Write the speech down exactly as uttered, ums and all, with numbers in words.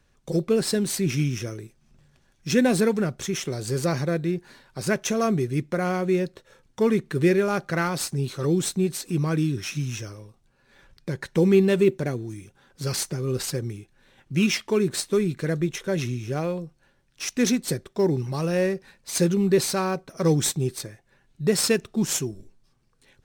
Koupil jsem si žížaly. Žena zrovna přišla ze zahrady a začala mi vyprávět, kolik vyrila krásných rousnic i malých žížal. Tak to mi nevypravuj, zastavil se mi. Víš, kolik stojí krabička žížal? čtyřicet korun malé, sedmdesát rousnice. Deset kusů.